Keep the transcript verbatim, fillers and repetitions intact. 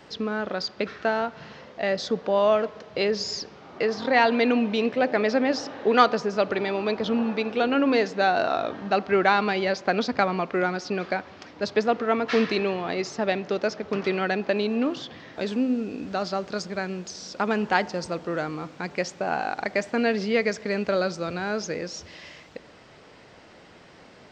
Respecte, eh, suport, és, és realment un vincle que a més a més ho notes des del primer moment, que és un vincle no només de, del programa i ja està, no s'acaba amb el programa, sinó que després del programa continua i sabem totes que continuarem tenint-nos. És un dels altres grans avantatges del programa. Aquesta, aquesta energia que es crea entre les dones és,